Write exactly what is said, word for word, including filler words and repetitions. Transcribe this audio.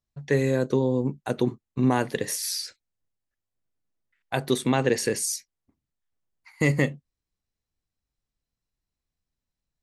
Te a tu, a tus madres, a tus madreses.